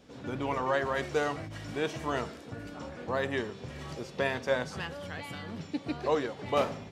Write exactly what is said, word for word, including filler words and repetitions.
They're doing it right right there. This shrimp right here is fantastic. I'm gonna have to try some. Oh yeah, but